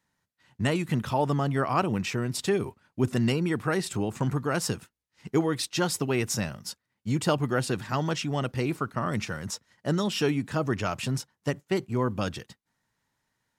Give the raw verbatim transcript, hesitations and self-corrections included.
Now you can call them on your auto insurance too with the Name Your Price tool from Progressive. It works just the way it sounds. You tell Progressive how much you want to pay for car insurance, and they'll show you coverage options that fit your budget.